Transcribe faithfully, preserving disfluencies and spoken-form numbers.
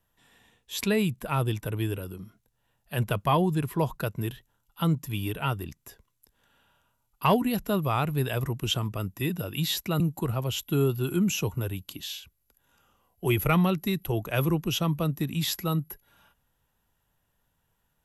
Sleit aðildarviðræðum, enda báðir flokkarnir andvígir aðild. Áréttað var við Evrópusambandið að Íslandur hafa stöðu umsóknaríkis og í framhaldi tók Evrópusambandið Ísland